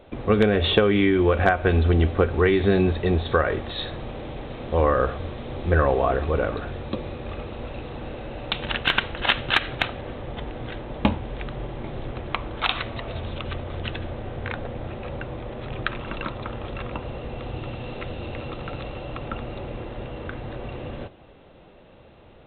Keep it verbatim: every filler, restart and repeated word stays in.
We're going to show you what happens when you put raisins in Sprites or mineral water, whatever.